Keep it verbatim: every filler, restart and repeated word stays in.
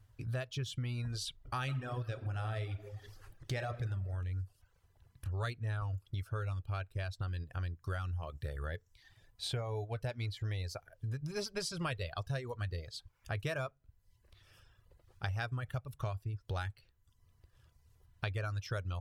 that just means I know that when I get up in the morning, right now, you've heard on the podcast, I'm in I'm in Groundhog Day, right? So what that means for me is th- this this is my day. I'll tell you what my day is. I get up, I have my cup of coffee, black. I get on the treadmill.